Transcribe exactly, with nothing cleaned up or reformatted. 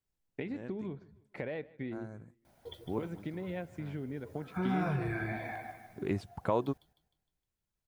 Tem de né? tudo. Tem... Crepe, Cara, coisa que nem é assim junina, pão de queijo. Esse caldo